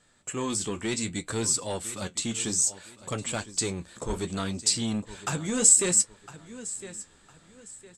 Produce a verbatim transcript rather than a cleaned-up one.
closed already because of uh, teachers contracting COVID nineteen. Have you assessed